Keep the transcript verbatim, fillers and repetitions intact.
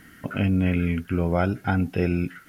en el global ante el